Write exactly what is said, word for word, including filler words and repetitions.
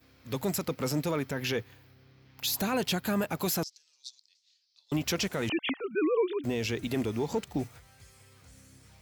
dokonca to prezentovali tak, že stále čakáme, ako sa rozhodne. Oni čo čakali? Že idem do dôchodku?